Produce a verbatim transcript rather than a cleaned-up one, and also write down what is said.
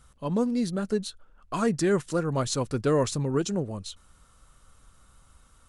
Among these methods, I dare flatter myself that there are some original ones.